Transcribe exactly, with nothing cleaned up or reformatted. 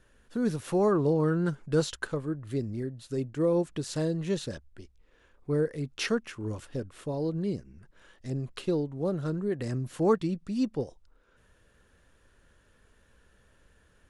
Through the forlorn, dust-covered vineyards they drove to San Giuseppe, where a church roof had fallen in and killed one hundred forty people.